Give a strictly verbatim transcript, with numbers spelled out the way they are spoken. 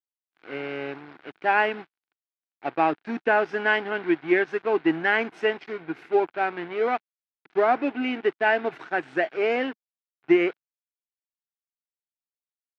um, a time about two thousand nine hundred years ago, the ninth century before Common Era, probably in the time of Hazael, the